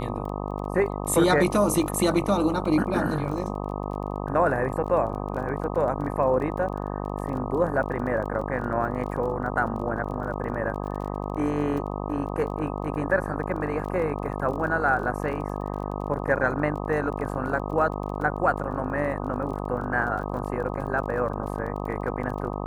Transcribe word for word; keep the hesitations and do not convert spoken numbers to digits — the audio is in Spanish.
Sí. ¿Sí has visto, sí, sí has visto alguna película anterior de eso? No, las he visto todas, las he visto todas. Mi favorita, sin duda, es la primera. Creo que no han hecho una tan buena como la primera. Y, y, que, y, y qué interesante que me digas que, que está buena la, la seis, porque realmente lo que son la cuatro, la cuatro no me, no me gustó nada. Considero que es la peor, no sé, ¿qué, qué opinas tú?